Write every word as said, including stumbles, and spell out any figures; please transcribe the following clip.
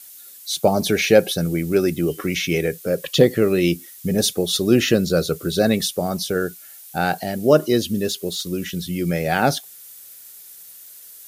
sponsorships, and we really do appreciate it, but particularly Municipal Solutions as a presenting sponsor. Uh, and what is Municipal Solutions, you may ask?